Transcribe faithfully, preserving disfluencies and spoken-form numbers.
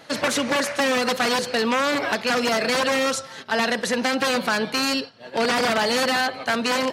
Por supuesto, de Falles Pelmón, a Claudia Herreros, a la representante infantil, Olaya Valera, también